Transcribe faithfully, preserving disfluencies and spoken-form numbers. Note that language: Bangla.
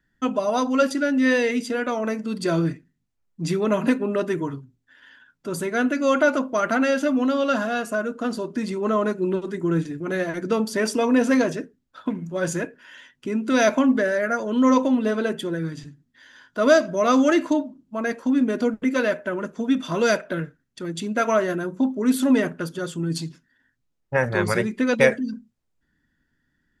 বাবা বলেছিলেন যে এই ছেলেটা অনেক দূর যাবে, জীবনে অনেক উন্নতি করবে। তো সেখান থেকে ওটা তো পাঠানে এসে মনে হলো হ্যাঁ শাহরুখ খান সত্যি জীবনে অনেক উন্নতি করেছে, মানে একদম শেষ লগ্নে এসে গেছে বয়সের, কিন্তু এখন বে- একটা অন্যরকম লেভেলে চলে গেছে। তবে বরাবরই খুব মানে খুবই মেথডিক্যাল অ্যাক্টার, মানে খুবই ভালো অ্যাক্টার, চিন্তা করা যায় না, খুব পরিশ্রমী অ্যাক্টার যা শুনেছি। হ্যাঁ তো হ্যাঁ, মানে সেদিক থেকে দেখতে